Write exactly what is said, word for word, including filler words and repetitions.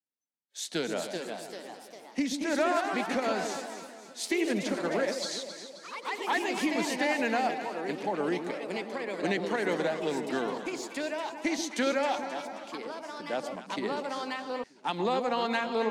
stood up. He stood up because Stephen took a risk. I think he was standing up in Puerto Rico when they prayed over, when they prayed over that little girl. He stood up. He stood up. That's my kid. I'm loving on that little